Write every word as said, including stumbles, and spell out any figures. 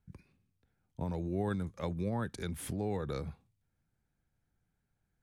on a warrant, a warrant in Florida